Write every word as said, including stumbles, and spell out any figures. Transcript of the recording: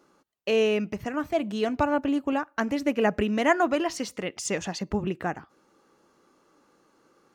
eh, empezaron a hacer guión para la película antes de que la primera novela se, estre- se, o sea, se publicara.